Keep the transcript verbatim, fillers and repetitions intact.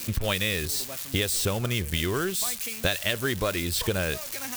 point is, he has so many viewers that everybody's gonna